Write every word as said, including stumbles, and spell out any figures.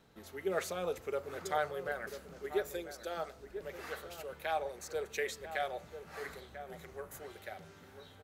We get our silage put up in a timely manner. We get things done to make a difference to our cattle instead of chasing the cattle. We can, we can work for the cattle.